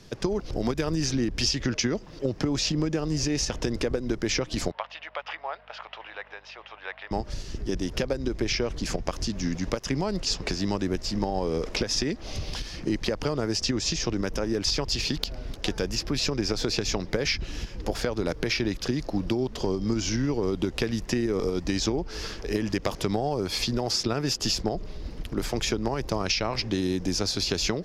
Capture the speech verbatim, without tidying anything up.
On modernise les piscicultures. On peut aussi moderniser certaines cabanes de pêcheurs qui font partie du patrimoine, parce qu'autour du lac d'Annecy, autour du lac Léman, il y a des cabanes de pêcheurs qui font partie du, du patrimoine, qui sont quasiment des bâtiments euh, classés. Et puis après, on investit aussi sur du matériel scientifique qui est à disposition des associations de pêche pour faire de la pêche électrique ou d'autres mesures de qualité euh, des eaux. Et le département euh, finance l'investissement, le fonctionnement étant à charge des, des associations.